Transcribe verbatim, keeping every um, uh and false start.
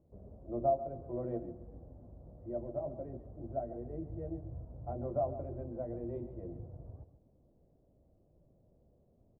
Nosaltres plorem. Si a vosaltres us agredeixen, a nosaltres ens agredeixen.